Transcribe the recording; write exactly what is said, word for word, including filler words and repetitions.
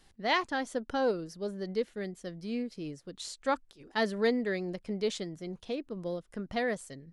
That, I suppose, was the difference of duties which struck you as rendering the conditions incapable of comparison.